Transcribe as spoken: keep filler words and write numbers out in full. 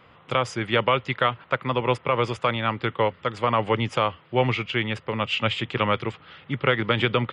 trasy Via Baltica. Tak na dobrą sprawę zostanie nam tylko tak zwana obwodnica Łomży, czyli niespełna trzynaście kilometrów i projekt będzie domknięty.